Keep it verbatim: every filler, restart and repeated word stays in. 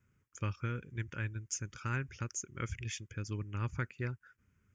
Wache nimmt einen zentralen Platz im öffentlichen Personennahverkehr.